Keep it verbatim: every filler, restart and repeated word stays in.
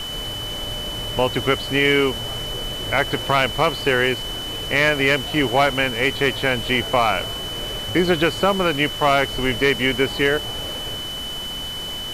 Multi-Equip's new Active Prime Pump Series, and the M Q Whiteman H H N G five. These are just some of the new products that we've debuted this year.